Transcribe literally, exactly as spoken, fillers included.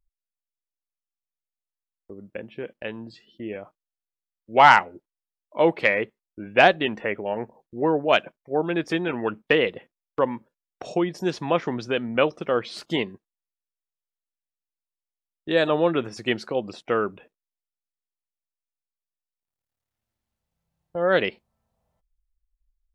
The adventure ends here. Wow. Okay, that didn't take long. We're what, four minutes in and we're dead from poisonous mushrooms that melted our skin. Yeah, no wonder this game's called Disturbed. Alrighty.